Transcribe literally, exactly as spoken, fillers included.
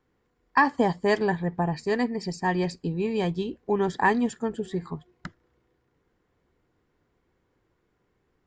Hace hacer las reparaciones necesarias y vive allí unos años con sus hijos.